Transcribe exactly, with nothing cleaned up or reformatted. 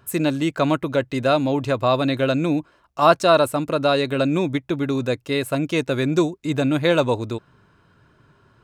ಮನಸ್ಸಿನಲ್ಲಿ ಕಮಟುಗಟ್ಟಿದ ಮೌಢ್ಯಭಾವನೆಗಳನ್ನೂ ಆಚಾರ ಸಂಪ್ರದಾಯಗಳನ್ನೂ ಬಿಟ್ಟುಬಿಡುವುದಕ್ಕೆ ಸಂಕೇತವೆಂದೂ ಇದನ್ನು ಹೇಳಬಹುದು.